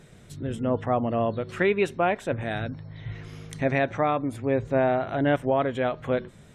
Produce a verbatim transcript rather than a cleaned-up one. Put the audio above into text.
there's no problem at all. But previous bikes I've had have had problems with uh, enough wattage output